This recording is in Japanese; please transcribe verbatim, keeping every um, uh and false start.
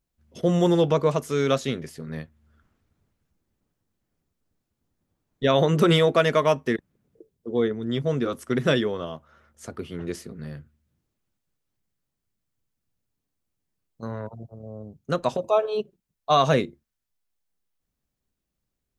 本物の爆発らしいんですよね。いや、本当にお金かかってる。すごい、もう日本では作れないような作品ですよね。うん。なんか他に、あ、はい。